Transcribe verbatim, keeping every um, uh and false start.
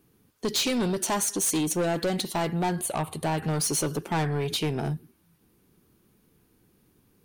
The tumor metastases were identified months after diagnosis of the primary tumor.